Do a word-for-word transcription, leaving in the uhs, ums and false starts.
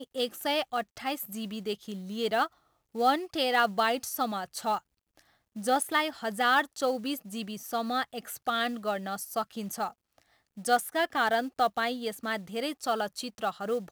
एक सय अट्ठाइस जिबीदेखि लिएर वन टेराबाइटसम्म छ, जसलाई हजार चौबिस जिबीसम्म एक्सपान्ड गर्न सकिन्छ, जसका कारण तपाईँ यसमा धेरै चलचित्रहरू